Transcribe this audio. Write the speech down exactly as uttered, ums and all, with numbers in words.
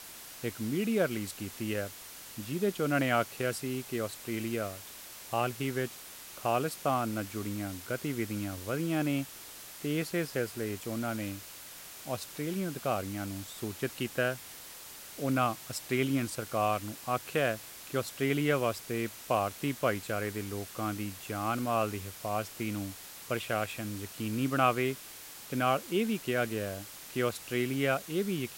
ਇੱਕ media release ਕੀਤੀ ਹੈ ਜਿਹਦੇ 'ਚ ਉਹਨਾਂ ਨੇ ਆਖਿਆ ਸੀ ਕਿ ਆਸਟ੍ਰੇਲੀਆ ਹਾਲ ਹੀ ਵਿੱਚ ਖਾਲਿਸਤਾਨ ਨਾਲ ਜੁੜੀਆਂ ਗਤੀਵਿਧੀਆਂ ਵਧੀਆਂ ਨੇ ਅਤੇ ਇਸੇ ਸਿਲਸਿਲੇ 'ਚ ਉਹਨਾਂ ਨੇ ਆਸਟ੍ਰੇਲੀਅਨ ਅਧਿਕਾਰੀਆਂ ਨੂੰ ਸੂਚਿਤ ਕੀਤਾ। ਉਹਨਾਂ ਆਸਟ੍ਰੇਲੀਅਨ ਸਰਕਾਰ ਨੂੰ ਆਖਿਆ ਕਿ ਆਸਟ੍ਰੇਲੀਆ ਵਾਸਤੇ ਭਾਰਤੀ ਭਾਈਚਾਰੇ ਦੇ ਲੋਕਾਂ ਦੀ ਜਾਨ ਮਾਲ ਦੀ ਹਿਫਾਜ਼ਤੀ ਨੂੰ ਪ੍ਰਸ਼ਾਸਨ ਯਕੀਨੀ ਬਣਾਵੇ ਅਤੇ ਨਾਲ ਇਹ ਵੀ ਕਿਹਾ ਗਿਆ ਕਿ ਆਸਟ੍ਰੇਲੀਆ ਇਹ ਵੀ